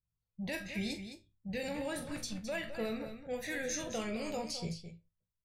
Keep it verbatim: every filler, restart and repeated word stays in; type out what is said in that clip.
Depuis, de nombreuses boutiques Bolcom ont vu le jour dans le monde entier.